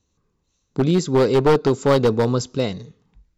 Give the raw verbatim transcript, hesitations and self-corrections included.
Police were able to foil the bomber's plans